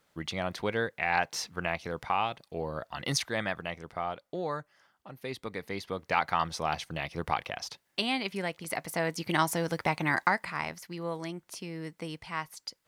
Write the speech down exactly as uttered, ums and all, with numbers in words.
reaching out on Twitter at vernacularpod, or on Instagram at vernacularpod, or on Facebook at facebook.com slash vernacularpodcast. And if you like these episodes, you can also look back in our archives. We will link to the past